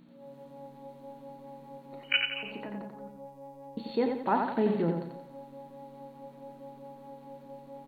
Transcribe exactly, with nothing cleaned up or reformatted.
Исчез, Пасха идет.